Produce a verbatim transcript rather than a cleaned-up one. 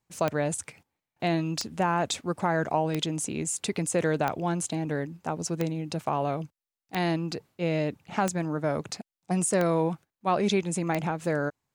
flood risk. And that required all agencies to consider that one standard. That was what they needed to follow. And it has been revoked. And so while each agency might have their